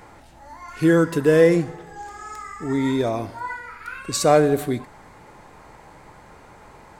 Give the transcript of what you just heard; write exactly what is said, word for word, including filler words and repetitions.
Here today, we uh, decided if we